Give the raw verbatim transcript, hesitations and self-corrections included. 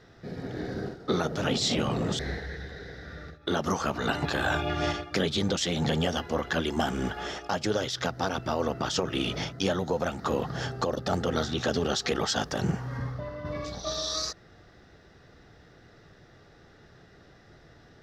La traición. La bruja blanca, creyéndose engañada por Calimán, ayuda a escapar a Paolo Pasolini y a Lugo Branco, cortando las ligaduras que los atan.